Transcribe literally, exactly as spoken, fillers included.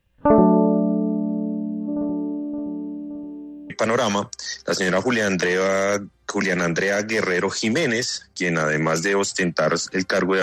Panorama, la señora Julia Andrea, Juliana Andrea Guerrero Jiménez, quien además de ostentar el cargo de